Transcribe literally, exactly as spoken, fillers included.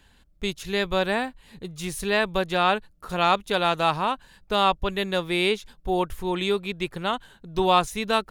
पिछले ब'रै जिसलै बजार खराब चला दा हा तां अपने नवेश पोर्टफोलियो गी दिक्खना दुआसी दा कम्म हा।